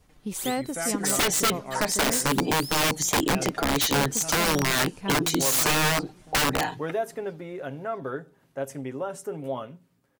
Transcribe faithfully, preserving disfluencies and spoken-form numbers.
He said that the successively involves the integration of starlight into sound order. Where that's going to be a number that's going to be less than one,